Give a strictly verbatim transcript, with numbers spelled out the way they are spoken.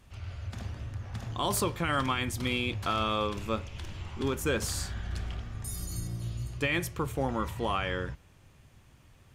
Also kind of reminds me of... Ooh, what's this? Dance Performer Flyer.